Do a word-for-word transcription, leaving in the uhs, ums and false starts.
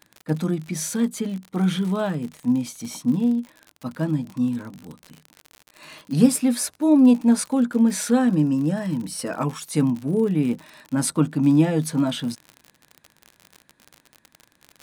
который писатель проживает вместе с ней, пока над ней работает. Если вспомнить, насколько мы сами меняемся, а уж тем более, насколько меняются наши взгляды,